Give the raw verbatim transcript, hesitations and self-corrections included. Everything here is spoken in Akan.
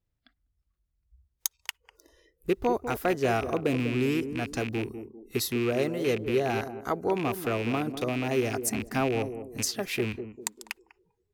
Bepɔ afagya ɔbanwuri na tabo esuwae no yɛ bea a aboɔ mafra ɔmantɔ no ayɛ atenka wɔ nsrahwɛ mu.